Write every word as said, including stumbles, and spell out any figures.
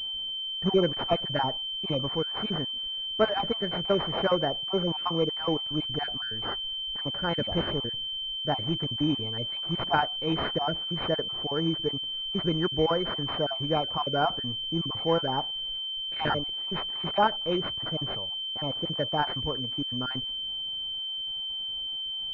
he would have expected that, you know, before the season. But I think this just goes to show that there's a long way to go with Reed Detmers and the kind of pitcher that he can be. And I think he's got ace stuff. He said it before. He's been he's been your boy since uh, he got called up, and even before that. And he's, he's got ace potential. And I think that that's important to keep in mind.